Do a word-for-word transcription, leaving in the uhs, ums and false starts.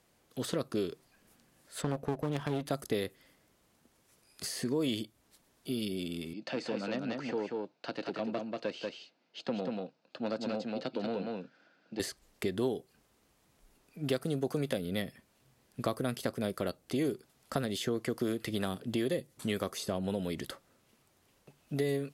おそらくその高校に入りたくてすごいいい大層なね目標を立てて頑張った人も友達もいたと思うんですけど、逆に僕みたいにね学ラン着たくないからっていうかなり消極的な理由で入学した者もいると。で